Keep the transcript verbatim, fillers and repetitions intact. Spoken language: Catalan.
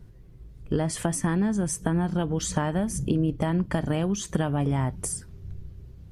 Les façanes estan arrebossades imitant carreus treballats.